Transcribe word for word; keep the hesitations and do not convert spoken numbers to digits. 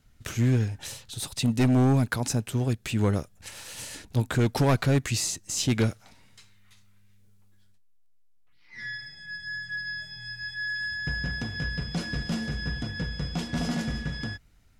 plus. Euh, ils ont sorti une démo, un quarante-cinq tours, et puis voilà. Donc euh, Kuraka et puis Siega.